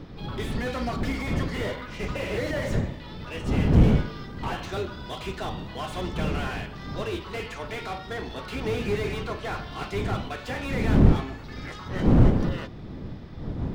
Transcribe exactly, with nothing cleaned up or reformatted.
इसमें तो मक्खी गिर चुकी है। अरे सेठ जी, आजकल मक्खी का मौसम चल रहा है और इतने छोटे कप में मक्खी नहीं गिरेगी तो क्या हाथी का बच्चा गिरेगा?